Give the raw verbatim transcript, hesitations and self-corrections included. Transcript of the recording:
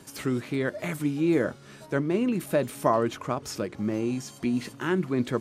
through here every year. They're mainly fed forage crops like maize, beet and winter